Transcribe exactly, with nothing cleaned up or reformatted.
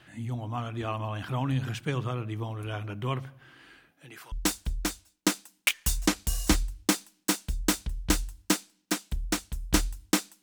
Jonge mannen die allemaal in Groningen gespeeld hadden, die woonden daar in dat dorp. En die vonden...